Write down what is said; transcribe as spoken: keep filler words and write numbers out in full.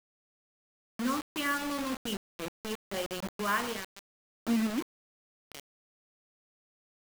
non si hanno notizie circa eventuali uh-huh.